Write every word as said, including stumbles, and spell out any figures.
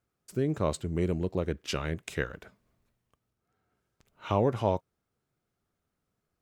His thing costume made him look like a giant carrot. Howard Hawks